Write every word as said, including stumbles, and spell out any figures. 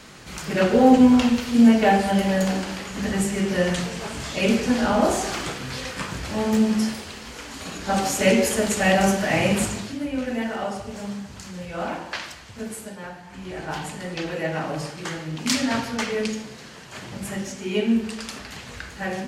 Pädagogen, Kindergärtnerinnen, interessierte Eltern aus und habe selbst seit zweitausendeins die Kinder-Yoga-Lehrerausbildung in New York, kurz danach die Erwachsenen-Yoga-Lehrerausbildung in Indien absolviert und seitdem habe ich